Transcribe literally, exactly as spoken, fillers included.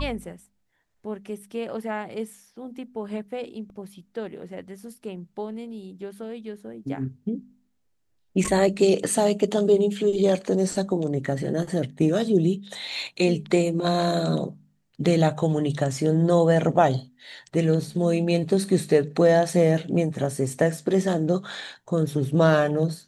piensas, porque es que, o sea, es un tipo jefe impositorio, o sea, de esos que imponen y yo soy, yo soy, ya. Ujú. Y sabe que, sabe que también influye harto en esa comunicación asertiva, Julie, el Sí. tema de la comunicación no verbal, de los movimientos que usted puede hacer mientras se está expresando con sus manos,